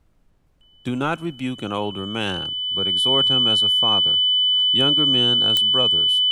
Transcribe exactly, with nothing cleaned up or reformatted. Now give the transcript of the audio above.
Do not rebuke an older man, but exhort him as a father, younger men as brothers,